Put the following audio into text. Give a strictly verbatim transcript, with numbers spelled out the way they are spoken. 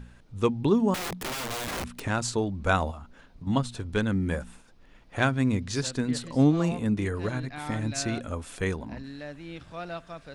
The blue-eyed Palace of Castle Bala must have been a myth, having existence only in the erratic fancy of Phelim.